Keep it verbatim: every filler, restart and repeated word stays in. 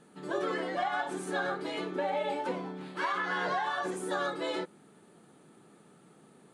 Who loves is something, baby.